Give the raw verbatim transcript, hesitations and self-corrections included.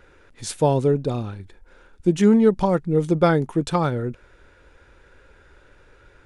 His father died. The junior partner of the bank retired.